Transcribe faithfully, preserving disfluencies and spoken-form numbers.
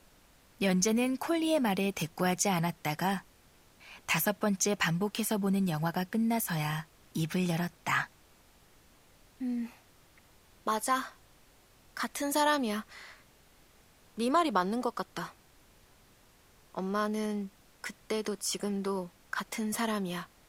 연재는 콜리의 말에 대꾸하지 않았다가 다섯 번째 반복해서 보는 영화가 끝나서야 입을 열었다. 음, 맞아. 같은 사람이야. 네 말이 맞는 것 같다. 엄마는 그때도 지금도 같은 사람이야.